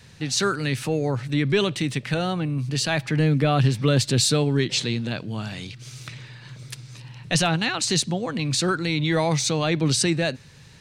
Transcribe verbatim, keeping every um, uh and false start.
It's certainly for the ability to come, and this afternoon God has blessed us so richly in that way. As I announced this morning, certainly, and you're also able to see that,